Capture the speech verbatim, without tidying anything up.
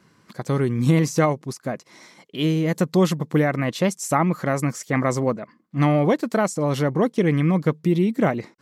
которую нельзя упускать. И это тоже популярная часть самых разных схем развода. Но в этот раз лжеброкеры немного переиграли.